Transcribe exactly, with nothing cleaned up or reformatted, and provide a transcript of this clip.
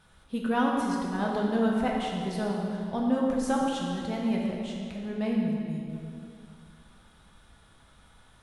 He grounds his demand on no affection of his own, on no presumption that any affection can remain with me.